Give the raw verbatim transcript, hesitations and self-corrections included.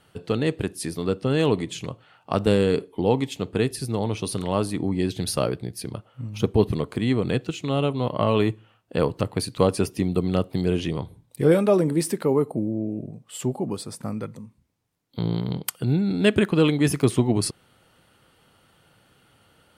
da je to neprecizno, da je to nelogično, a da je logično, precizno ono što se nalazi u jezičnim savjetnicima. Mm. Što je potpuno krivo, netočno naravno, ali evo, takva je situacija s tim dominantnim režimom. Je li onda lingvistika uvijek u sukobu sa standardom? Mm, ne preko da je lingvistika u sukobu sa